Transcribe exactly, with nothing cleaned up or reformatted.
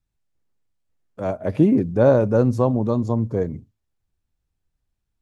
اكيد ده ده نظام وده نظام تاني.